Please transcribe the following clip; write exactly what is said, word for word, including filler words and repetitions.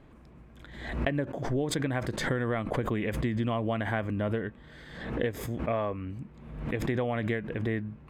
And the Wolves are going to have to turn around quickly if they do not want to have another, if um, if they don't want to get, if they